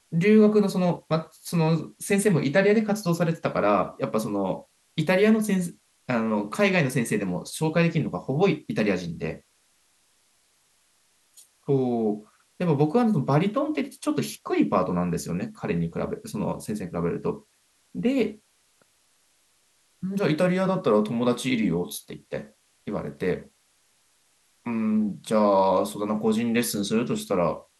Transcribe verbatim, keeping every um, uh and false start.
留学のその、ま、その先生もイタリアで活動されてたから、やっぱその、イタリアの先生、あの、海外の先生でも紹介できるのがほぼイタリア人で、そう、でも僕はそのバリトンってちょっと低いパートなんですよね。彼に比べ、その先生に比べると。で、じゃあイタリアだったら友達いるよ、つって言って、言われて、うん、じゃあ、そうだな、個人レッスンするとしたら、